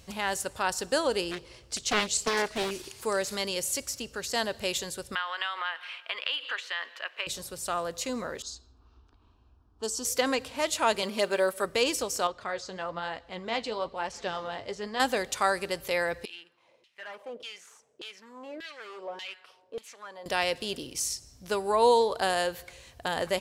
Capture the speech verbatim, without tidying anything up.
has the possibility to change therapy for as many as sixty percent of patients with melanoma and eight percent of patients with solid tumors. The systemic hedgehog inhibitor for basal cell carcinoma and medulloblastoma is another targeted therapy that I think is, is nearly like insulin and diabetes. The role of uh, the